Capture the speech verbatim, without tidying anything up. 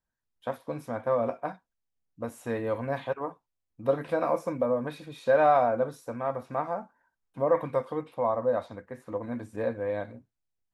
مش عارف تكون سمعتها والّا لأ، بس هي أغنية حلوة، لدرجة إن أنا أصلًا بابقى ماشي في الشارع لابس سماعة باسمعها، في مرّة كنت هاتخبط في العربية عشان ركّزت في الأغنية بزيادة يعني.